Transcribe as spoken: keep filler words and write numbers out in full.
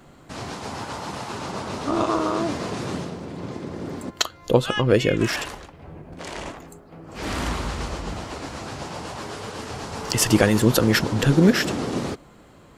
Das hat noch welche erwischt. Ist da die Garnisonsarmee schon untergemischt?